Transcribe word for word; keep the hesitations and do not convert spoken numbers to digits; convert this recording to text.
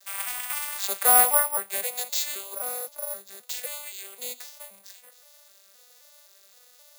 So Garware, we're getting into uh, the two unique things here.